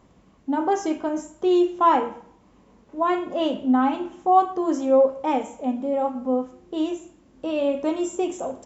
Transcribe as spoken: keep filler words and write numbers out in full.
number sequence T five one eight nine four two zero S and date of birth is twenty six October